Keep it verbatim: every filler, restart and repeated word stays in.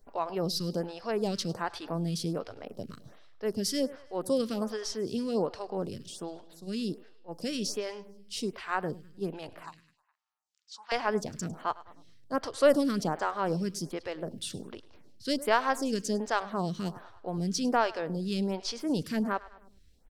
网友说的，你会要求他提供那些有的没的嘛？对，可是我做的方式是因为我透过脸书，所以我可以先去他的页面看，除非他是假账号。那所以通常假账号也会直接被冷处理。所以只要他是一个真账号的话，我们进到一个人的页面，其实你看他